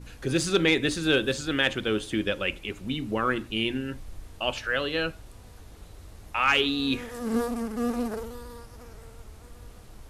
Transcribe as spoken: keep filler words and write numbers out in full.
Because this is a this is a this is a match with those two that, like, if we weren't in Australia, I